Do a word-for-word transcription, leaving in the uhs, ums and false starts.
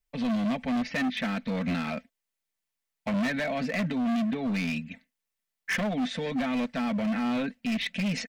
azon a napon a Szent Sátornál. A neve az Edomi Doeg. Saul szolgálatában áll, és kész